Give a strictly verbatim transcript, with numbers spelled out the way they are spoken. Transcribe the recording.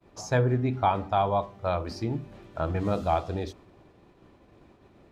සැවිරිදි කාන්තාවක් විසින් මෙම ඝාතනය